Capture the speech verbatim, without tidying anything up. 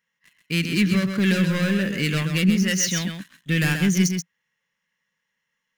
et évoque le rôle et l'organisation de la résistance